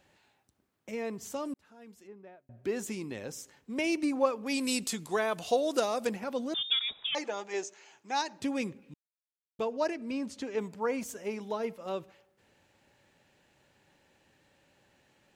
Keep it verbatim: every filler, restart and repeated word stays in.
And sometimes in that busyness, maybe what we need to grab hold of and have a little sight of is not doing much, but what it means to embrace a life of